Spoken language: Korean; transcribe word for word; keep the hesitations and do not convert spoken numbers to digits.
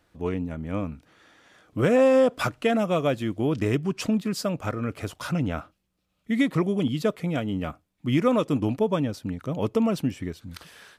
뭐였냐면 왜 밖에 나가가지고 내부 총질성 발언을 계속하느냐. 이게 결국은 이적행위 아니냐. 뭐 이런 어떤 논법 아니었습니까? 어떤 말씀 주시겠습니까?